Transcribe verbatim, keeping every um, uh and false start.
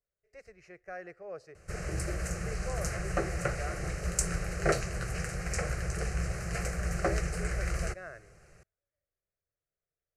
Smettete di cercare le cose. Le cose le cercate. È colpa dei pagani.